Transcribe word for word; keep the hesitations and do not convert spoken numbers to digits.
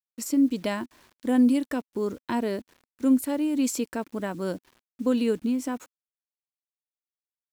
देरसिन बिदा रणधीर कापूर आरो रुंसारि ऋषि कापूरआबो बलीवुडनि जाफुंसार